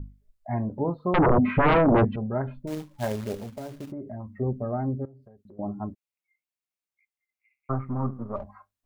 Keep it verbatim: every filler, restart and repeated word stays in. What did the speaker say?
And also when showing that your brush tool has the opacity and flow parameters set to one hundred. Brush mode is off.